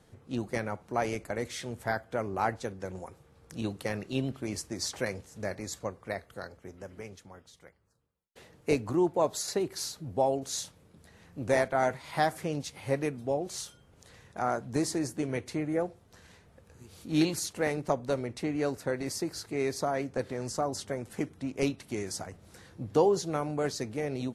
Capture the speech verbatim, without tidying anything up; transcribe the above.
you can apply a correction factor larger than one. You can increase the strength that is for cracked concrete, the benchmark strength. A group of six bolts that are half-inch headed bolts. Uh, this is the material. Yield strength of the material thirty-six K S I, the tensile strength fifty-eight K S I. Those numbers again you